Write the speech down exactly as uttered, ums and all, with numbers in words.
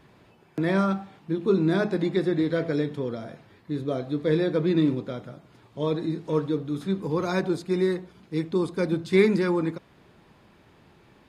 नया बिल्कुल नया तरीके से डेटा कलेक्ट हो रहा है इस बार, जो पहले कभी नहीं होता था। और और जब दूसरी हो रहा है तो इसके लिए एक तो उसका जो चेंज है वो निकाल